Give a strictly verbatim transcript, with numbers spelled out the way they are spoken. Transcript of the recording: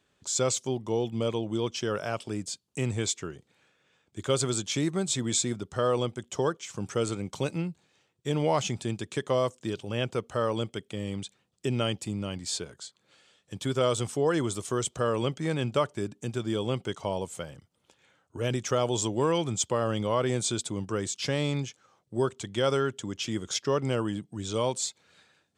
successful gold medal wheelchair athletes in history. Because of his achievements, he received the Paralympic torch from President Clinton in Washington to kick off the Atlanta Paralympic Games in nineteen ninety-six. In two thousand four, he was the first Paralympian inducted into the Olympic Hall of Fame. Randy travels the world, inspiring audiences to embrace change, work together to achieve extraordinary results,